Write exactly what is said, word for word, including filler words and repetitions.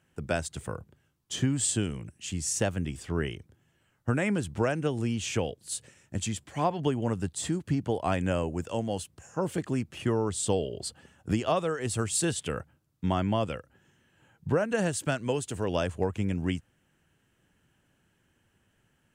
the best of her. Too soon. She's seventy-three. Her name is Brenda Lee Schultz, and she's probably one of the two people I know with almost perfectly pure souls. The other is her sister, my mother. Brenda has spent most of her life working in retail.